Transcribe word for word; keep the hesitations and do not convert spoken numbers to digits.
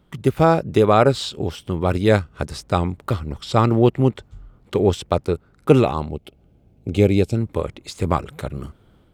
دِفاع دیوارس اوس نہٕ واریاہ حدس تام کانٛہہ نۄقصان ووتمُت تہٕ اوس پتہٕ قٕلہٕ آمُت گیریژن پٲٹھۍ اِستعمال کرنہٕ۔